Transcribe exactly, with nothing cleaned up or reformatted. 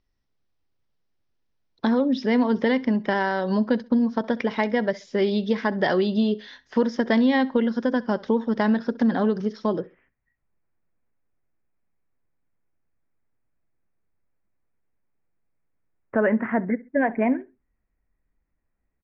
اهو مش زي ما قلت لك انت، ممكن تكون مخطط لحاجة بس يجي حد او يجي فرصة تانية، كل خططك هتروح وتعمل خطة من اول وجديد خالص. طب انت حددت مكان؟